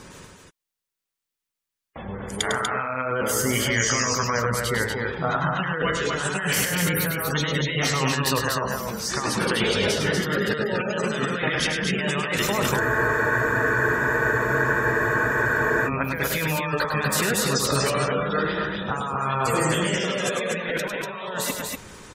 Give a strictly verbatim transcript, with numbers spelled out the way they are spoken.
Uh, let's see here, going over my list here. Uh, one hundred seventy thousand individual mental health consultations. I think a few more comments here. So let's go. Uh,